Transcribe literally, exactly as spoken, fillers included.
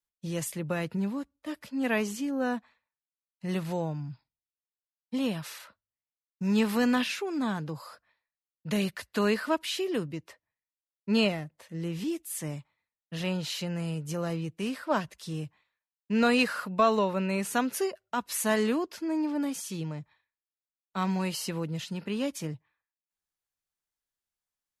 если бы от него так не разило львом. Лев. Не выношу на дух. Да и кто их вообще любит? Нет, львицы — женщины деловитые и хваткие, но их балованные самцы абсолютно невыносимы. А мой сегодняшний приятель...